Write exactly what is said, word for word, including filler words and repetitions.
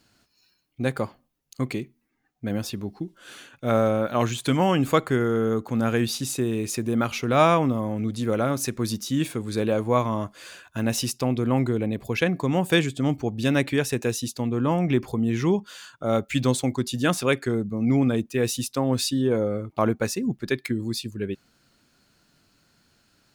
D'accord. OK. Bah, merci beaucoup. Heu, alors justement, une fois que qu'on a réussi ces ces démarches-là, on a on nous dit: «Voilà, c'est positif, vous allez avoir un un assistant de langue, l'année prochaine». Comment on fait justement pour bien accueillir cet assistant de langue les premiers jours? Heu, puis dans son quotidien, c'est vrai que, bon, nous, on a été assistants aussi, heu, par le passé ou peut-être que vous aussi vous l'avez